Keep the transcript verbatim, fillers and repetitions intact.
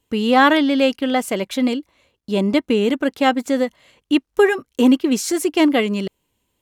P. R. എല്ലിലേക്കുള്ള സെലക്ഷനിൽ എൻറെ പേര് പ്രഖ്യാപിച്ചത് ഇപ്പഴും എനിക്ക് വിശ്വസിക്കാൻ കഴിഞ്ഞില്ല.